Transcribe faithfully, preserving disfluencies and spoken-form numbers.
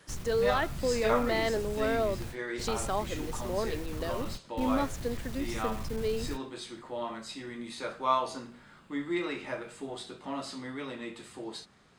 Delightful young man in the world. She saw him this morning, you know. You must introduce the, um, him to me. Syllabus requirements here in New South Wales, and we really have it forced upon us, and we really need to force